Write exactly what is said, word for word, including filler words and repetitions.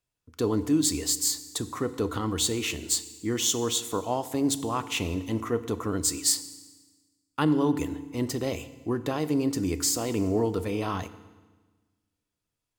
Crypto enthusiasts, to Crypto Conversations, your source for all things blockchain and cryptocurrencies. I'm Logan, and today, we're diving into the exciting world of A I.